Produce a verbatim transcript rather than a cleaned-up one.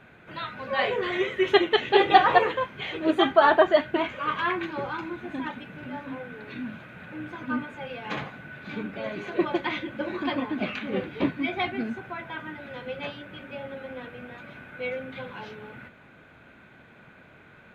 Nako, dahil. Busog pa ata siya. Ah, ano, ang masasabi ko lang, ano, kung saan ka masaya, supportahan doon ka na. Dahil syempre, supportahan ka naman namin, naiintindihan naman namin na meron kang ano,